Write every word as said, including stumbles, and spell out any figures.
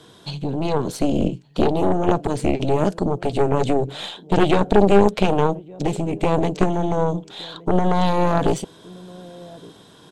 Ay, Dios mío, si tiene uno la posibilidad, como que yo lo ayudo. Pero yo he aprendido que no, definitivamente uno no, uno no debe dar ese